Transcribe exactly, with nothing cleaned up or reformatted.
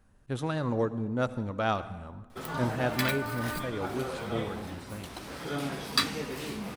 His landlord knew nothing about him and had made him pay a week's board in advance.